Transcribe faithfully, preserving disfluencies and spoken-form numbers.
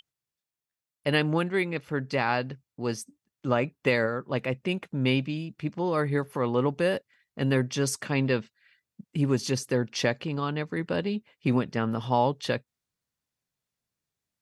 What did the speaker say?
And I'm wondering if her dad was, like, there. Like, I think maybe people are here for a little bit, and they're just kind of he was just there checking on everybody. He went down the hall, checked